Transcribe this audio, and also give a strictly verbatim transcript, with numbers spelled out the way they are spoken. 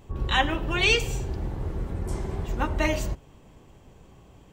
Allô, police? Je m'appelle...